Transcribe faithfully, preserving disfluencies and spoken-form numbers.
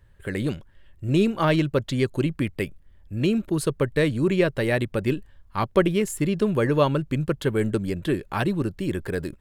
களையும் நீம் ஆயில் பற்றிய குறிப்பீட்டை நீம் பூசப்பட்ட யூரியா தயாரிப்பதில் அப்படியே சிறிதும் வழுவாமல் பின்பற்ற வேண்டும் என்று அறிவுறுத்தி இருக்கிறது.